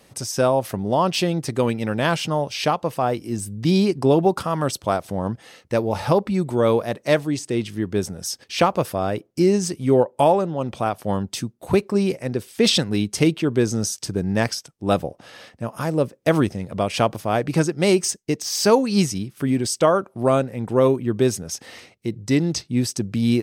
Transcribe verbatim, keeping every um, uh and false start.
To sell from launching to going international, Shopify is the global commerce platform that will help you grow at every stage of your business. Shopify is your all-in-one platform to quickly and efficiently take your business to the next level. Now, I love everything about Shopify because it makes it so easy for you to start, run, and grow your business. It didn't used to be